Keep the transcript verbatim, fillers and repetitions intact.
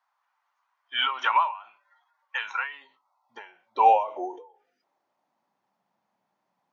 Lo llamaban el rey del do agudo.